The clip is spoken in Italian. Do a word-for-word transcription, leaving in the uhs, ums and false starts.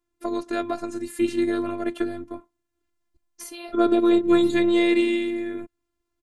facoltà abbastanza difficili che levano parecchio tempo. Sì. Vabbè, poi, poi ingegneri